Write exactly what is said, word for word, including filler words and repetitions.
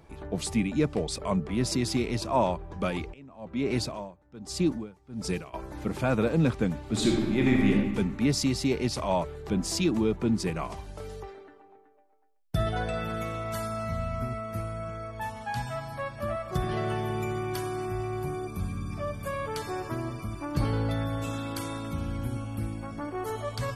of stuur die e-pos aan b c c s a by n a b s a punt co punt z a. Vir verdere inligting besoek w w w punt b c c s a punt co punt z a.